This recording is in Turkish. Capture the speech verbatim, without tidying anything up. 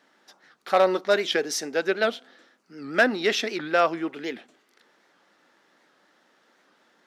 Karanlıklar içerisindedirler. Men yeşe illahu yudlil.